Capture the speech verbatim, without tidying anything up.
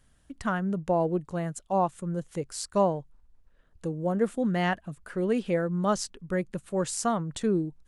Every time the ball would glance off from the thick skull. The wonderful mat of curly hair must break the fourth sum, too.